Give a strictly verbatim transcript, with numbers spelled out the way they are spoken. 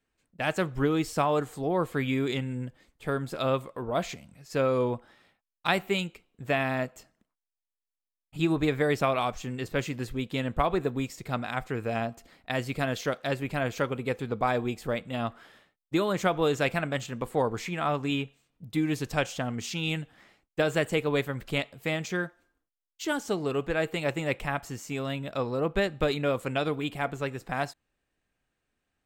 that's a really solid floor for you in terms of rushing. So I think that he will be a very solid option, especially this weekend and probably the weeks to come after that, as you kind of str- as we kind of struggle to get through the bye weeks right now. The only trouble is, I kind of mentioned it before, Rasheen Ali, dude is a touchdown machine. Does that take away from Fancher? Just a little bit, I think. I think that caps his ceiling a little bit. But, you know, if another week happens like this past,